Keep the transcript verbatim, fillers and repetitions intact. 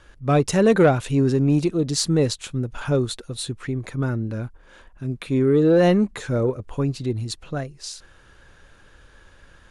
By telegraph he was immediately dismissed from the post of Supreme Commander, and Krylenko appointed in his place.